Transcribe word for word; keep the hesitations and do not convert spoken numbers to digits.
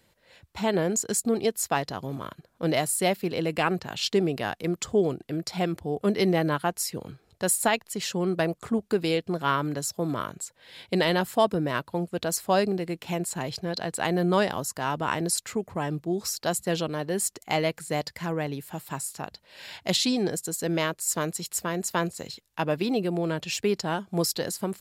Penance ist nun ihr zweiter Roman und er ist sehr viel eleganter, stimmiger, im Ton, im Tempo und in der Narration. Das zeigt sich schon beim klug gewählten Rahmen des Romans. In einer Vorbemerkung wird das Folgende gekennzeichnet als eine Neuausgabe eines True-Crime-Buchs, das der Journalist Alex Z. Carelli verfasst hat. Erschienen ist es im März zweitausendzweiundzwanzig, aber wenige Monate später musste es vom